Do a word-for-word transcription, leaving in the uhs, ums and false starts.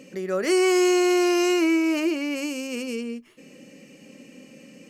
리로리